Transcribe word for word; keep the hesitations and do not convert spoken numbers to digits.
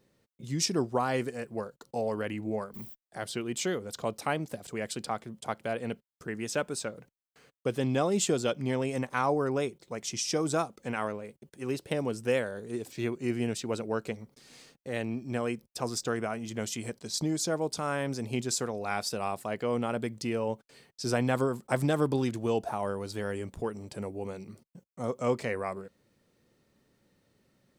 you should arrive at work already warm. Absolutely true. That's called time theft. We actually talked talked about it in a previous episode. But then Nellie shows up nearly an hour late. Like, she shows up an hour late. At least Pam was there, if she, even if she wasn't working. And Nellie tells a story about, you know, she hit the snooze several times, and he just sort of laughs it off, like, oh, not a big deal. He says, I never, I've never believed willpower was very important in a woman. O- okay, Robert.